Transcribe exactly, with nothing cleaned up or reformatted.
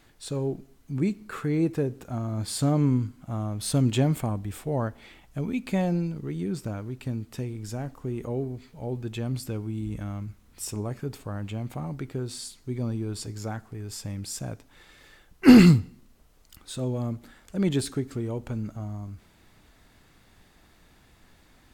So we created uh, some uh, some gem file before, and we can reuse that. We can take exactly all all the gems that we um, selected for our gem file, because we're going to use exactly the same set. So um, let me just quickly open um,